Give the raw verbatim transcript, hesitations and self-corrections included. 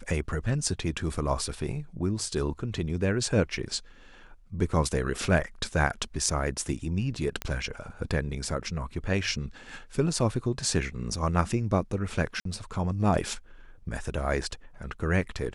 a propensity to philosophy will still continue their researches, because they reflect that, besides the immediate pleasure attending such an occupation, philosophical decisions are nothing but the reflections of common life, methodized and corrected.